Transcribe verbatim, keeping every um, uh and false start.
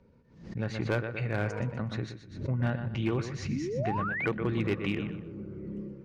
La ciudad era hasta entonces una diócesis de la metrópoli de Tiro.